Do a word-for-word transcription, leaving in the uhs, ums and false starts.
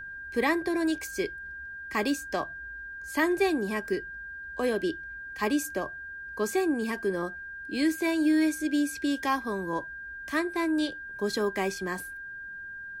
プラントロニクス、カリストさんぜんにひゃくおよびカリストごせんにひゃくの有線 ユーエスビー スピーカーフォンを簡単にご紹介します。